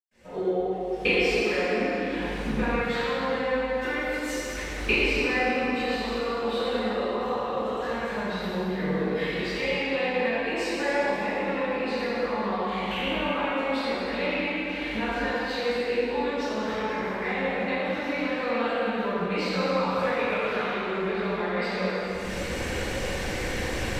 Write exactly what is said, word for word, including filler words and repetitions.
Op Instagram. Bij verschillende thrift Instagram linkjes of zo. Of zo hebben we ook wel gehad. Want dat ga ik trouwens nog een keer doen. Dus ken je een leuke Instagram of heb je een leuke Instagram met allemaal kleding items of kleding? Laat het even weten in de comments. Dan ga ik ervoor kijken. En nog een tip kan laten doen voor Misco achter. Ik dacht, nou, ik doe het wel maar Misco.